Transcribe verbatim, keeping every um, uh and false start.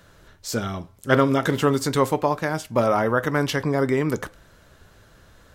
So, and I'm not going to turn this into a football cast, but I recommend checking out a game that